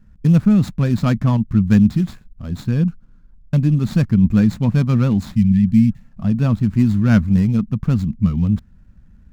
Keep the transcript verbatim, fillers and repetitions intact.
"In the first place, I can't prevent it," I said, "and in the second place, whatever else he may be, I doubt if he's ravening at the present moment."